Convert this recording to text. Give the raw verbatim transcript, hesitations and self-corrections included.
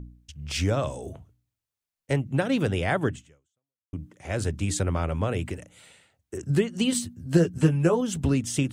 Joe, and not even the average Joe who has a decent amount of money, could, the, these the the nosebleed seats